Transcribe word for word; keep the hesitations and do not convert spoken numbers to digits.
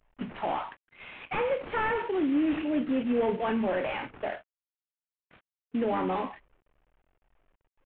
talk. And the child will usually give you a one-word answer. Normal.